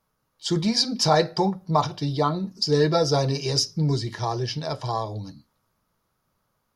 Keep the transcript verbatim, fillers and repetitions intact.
Zu diesem Zeitpunkt machte Young selber seine ersten musikalischen Erfahrungen.